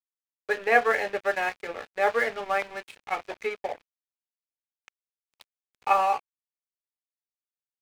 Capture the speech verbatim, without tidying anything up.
but never in the vernacular, never in the language of the people. Uh,